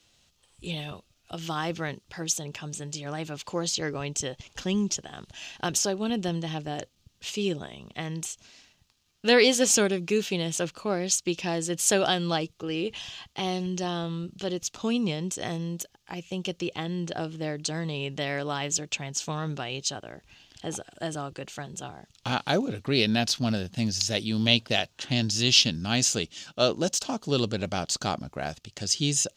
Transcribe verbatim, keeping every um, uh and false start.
you know, a vibrant person comes into your life, of course you're going to cling to them. Um, so I wanted them to have that feeling. And there is a sort of goofiness, of course, because it's so unlikely, and um, but it's poignant, and I think at the end of their journey, their lives are transformed by each other, as as all good friends are. I would agree, and that's one of the things is that you make that transition nicely. Uh, let's talk a little bit about Scott McGrath, because he's